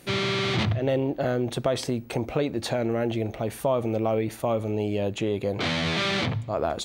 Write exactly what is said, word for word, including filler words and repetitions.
And then um, to basically complete the turnaround, you're going to play five on the low E, five on the uh, G again, like that.